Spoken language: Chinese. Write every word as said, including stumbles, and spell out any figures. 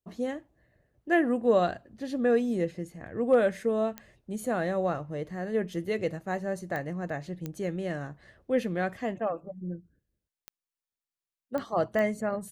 片，那如果这是没有意义的事情啊。如果说你想要挽回他，那就直接给他发消息、打电话、打视频见面啊，为什么要看照片呢？那好单相思